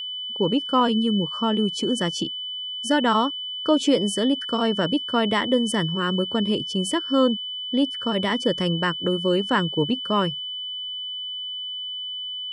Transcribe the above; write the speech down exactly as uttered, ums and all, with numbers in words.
của Bitcoin như một kho lưu trữ giá trị. Do đó, câu chuyện giữa Litecoin và Bitcoin đã đơn giản hóa mối quan hệ, chính xác hơn, Litecoin đã trở thành bạc đối với vàng của Bitcoin.